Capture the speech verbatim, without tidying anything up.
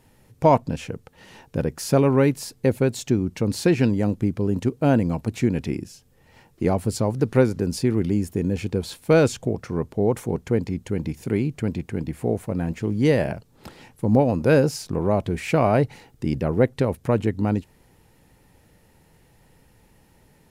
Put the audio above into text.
partnership that accelerates efforts to transition young people into earning opportunities. The Office of the Presidency released the initiative's first quarter report for twenty twenty-three twenty twenty-four financial year. For more on this, Lorato Shai, the Director of Project Management,